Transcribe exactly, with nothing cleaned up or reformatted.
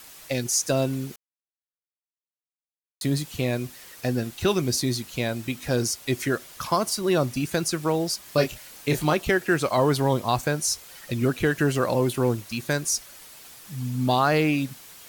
and stun as soon as you can, and then kill them as soon as you can, because if you're constantly on defensive rolls, like if my characters are always rolling offense and your characters are always rolling defense, my